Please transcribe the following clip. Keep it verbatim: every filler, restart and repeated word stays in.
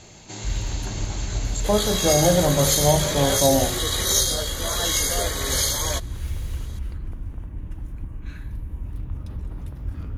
Сколько километров Барселонского тому?